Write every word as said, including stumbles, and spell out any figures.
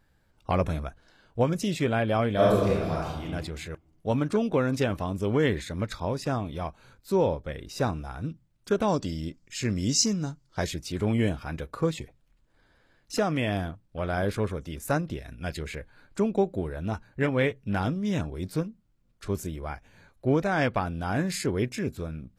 好了，朋友们，我们继续来聊一聊这个话题，那就是我们中国人建房子为什么朝向要坐北向南？这到底是迷信呢，还是其中蕴含着科学？下面我来说说第三点，那就是中国古人呢认为南面为尊。除此以外，古代把南视为至尊，